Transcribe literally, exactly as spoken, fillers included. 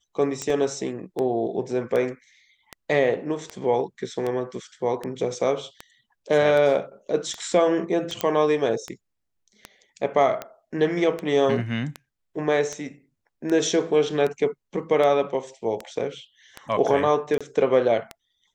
condiciona assim o, o desempenho é no futebol, que eu sou um amante do futebol, como já sabes, Certo. ah, a discussão entre Ronaldo e Messi. Epá, na minha opinião, Uhum. o Messi nasceu com a genética preparada para o futebol, percebes? O Ok. Ronaldo teve de trabalhar.